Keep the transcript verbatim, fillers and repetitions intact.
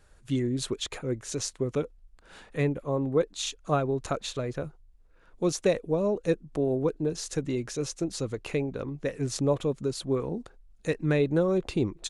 views which coexist with it, and on which I will touch later, was that while it bore witness to the existence of a kingdom that is not of this world, it made no attempt